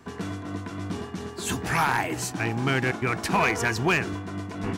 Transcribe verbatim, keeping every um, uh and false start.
Surprise! I murdered your toys as well.